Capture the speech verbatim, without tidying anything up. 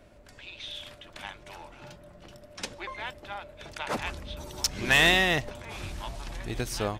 Peace to Pandora. With that done, the hands of nee. Wieder so.